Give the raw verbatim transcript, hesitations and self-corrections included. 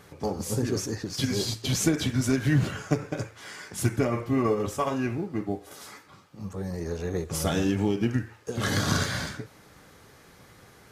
Bon, ouais, je sais, je sais. Tu, tu sais, tu nous as vus. C'était un peu euh, Sarajevo, mais bon. On pourrait exagérer. Sarajevo au début.